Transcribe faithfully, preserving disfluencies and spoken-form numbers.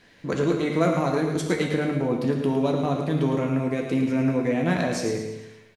जब वो एक बार भाग रहे उसको एक रन बोलते हैं, जब दो बार भागते हैं दो रन हो गया, तीन रन हो गया, है ना, ऐसे।